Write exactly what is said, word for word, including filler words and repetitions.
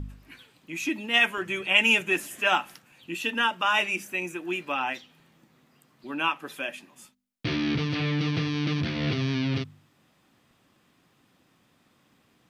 You should never do any of this stuff. You should not buy these things that we buy. We're not professionals.